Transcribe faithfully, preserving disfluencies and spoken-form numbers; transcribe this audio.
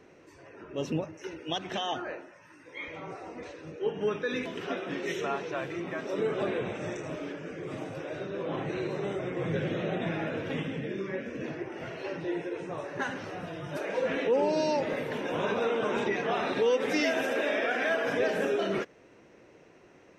बस मत खा वो बोतल ही ओ गोपी